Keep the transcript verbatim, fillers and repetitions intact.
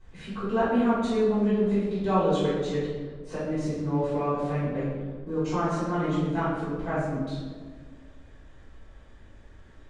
"If you could let me have two hundred and fifty dollars, Richard," said Mrs. North rather faintly, "we'll try to manage with that for the present."